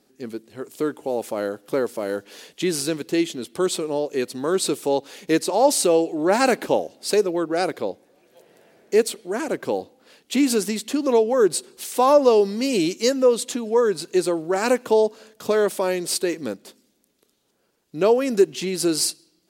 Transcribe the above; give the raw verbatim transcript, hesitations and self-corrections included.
Her third qualifier, clarifier, Jesus' invitation is personal, it's merciful, it's also radical. Say the word radical. It's radical. Jesus, these two little words, follow me, in those two words is a radical clarifying statement. Knowing that Jesus